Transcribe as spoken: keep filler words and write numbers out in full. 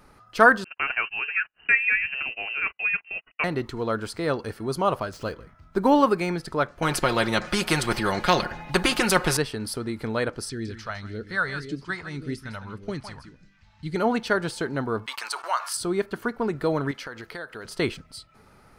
Charges expanded to a larger scale if it was modified slightly. The goal of the game is to collect points by lighting up beacons with your own color. The beacons are positioned so that you can light up a series of triangular areas to greatly increase the number of points you earn. You can only charge a certain number of beacons at once, so you have to frequently go and recharge your character at stations.